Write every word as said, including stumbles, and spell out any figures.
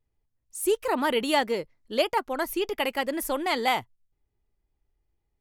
சீக்கிரமா ரெடியாகு, லேட்டா போனா சீட்டு கிடைக்காதுன்னு சொன்னேன்ல.